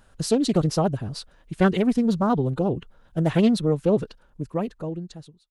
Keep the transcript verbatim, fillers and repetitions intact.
As soon as he got inside the house, he found everything was marble and gold, and the hangings were of velvet with great golden tassels.